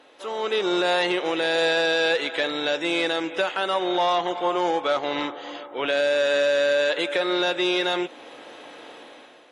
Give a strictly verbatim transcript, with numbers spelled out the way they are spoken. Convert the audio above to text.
لله أولئك الذين امتحن الله قلوبهم أولئك الذين